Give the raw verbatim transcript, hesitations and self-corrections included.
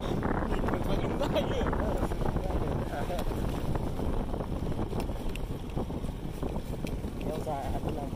kéo dài hai mươi lăm.